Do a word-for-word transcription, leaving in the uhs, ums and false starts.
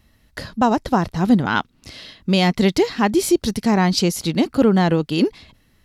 බවත් වාර්තා වනවා. මේ අතරට හදිසි ප්‍රතිකාරාංශයේ සිටින කොරෝනා රෝගීන්